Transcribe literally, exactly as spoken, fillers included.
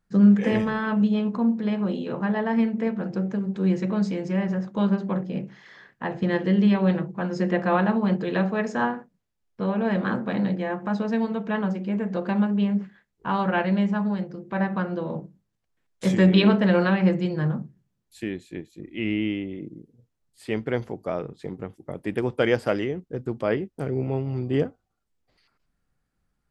Es un Ok. tema bien complejo y ojalá la gente de pronto tu- tuviese conciencia de esas cosas porque al final del día, bueno, cuando se te acaba la juventud y la fuerza, todo lo demás, bueno, ya pasó a segundo plano, así que te toca más bien ahorrar en esa juventud para cuando estés viejo Sí, tener una vejez digna, ¿no? sí, sí, sí. Y siempre enfocado, siempre enfocado. ¿A ti te gustaría salir de tu país algún mo- día?